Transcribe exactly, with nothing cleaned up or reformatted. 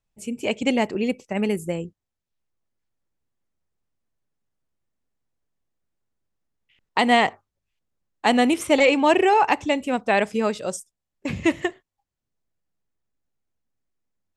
بس انتي اكيد اللي هتقولي لي بتتعمل ازاي. انا انا نفسي الاقي مره اكله انتي ما بتعرفيهاش اصلا.